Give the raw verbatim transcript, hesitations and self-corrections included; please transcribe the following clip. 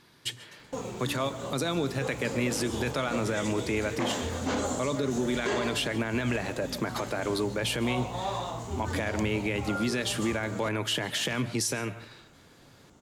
Hogyha az elmúlt heteket nézzük, de talán az elmúlt évet is, a labdarúgó világbajnokságnál nem lehetett meghatározóbb esemény, akár még egy vizes világbajnokság sem, hiszen